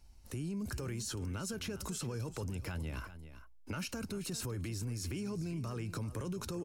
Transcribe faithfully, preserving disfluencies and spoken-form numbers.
Tým, ktorí sú na začiatku svojho podnikania. Naštartujte svoj biznis s výhodným balíkom produktov